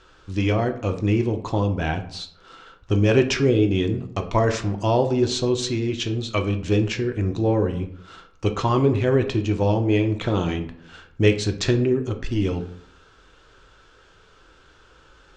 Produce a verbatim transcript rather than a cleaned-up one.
The Art of Naval Combats, the Mediterranean, apart from all the associations of adventure and glory, the common heritage of all mankind, makes a tender appeal